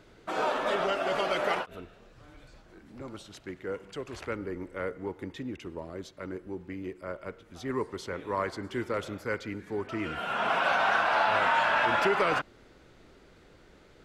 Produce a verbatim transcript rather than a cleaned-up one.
They work with other countries. No, Mister Speaker. Total spending uh, will continue to rise, and it will be uh, at zero percent rise in two thousand thirteen fourteen. Uh, in two thousand